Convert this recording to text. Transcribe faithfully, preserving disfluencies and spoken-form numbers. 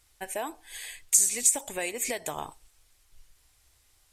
Tezlilt taqbaylit ladɣa.